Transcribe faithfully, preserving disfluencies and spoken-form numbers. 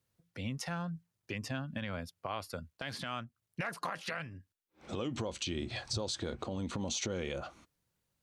Beantown? Beantown? Anyways, Boston. Thanks, John. Next question. Hello, Prof G. It's Oscar calling from Australia.